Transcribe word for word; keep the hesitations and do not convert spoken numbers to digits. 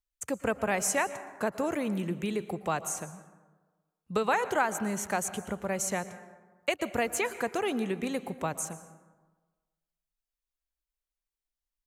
Сказка про поросят, которые не любили купаться. Бывают разные сказки про поросят. Это про тех, которые не любили купаться.